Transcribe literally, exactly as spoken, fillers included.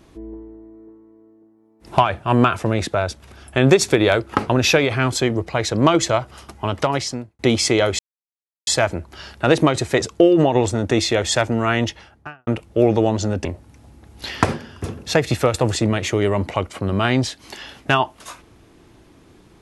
Hi, I'm Matt from eSpares, and in this video I'm going to show you how to replace a motor on a Dyson D C oh seven. Now this motor fits all models in the D C oh seven range and all of the ones in the D. Safety first, obviously make sure you're unplugged from the mains. Now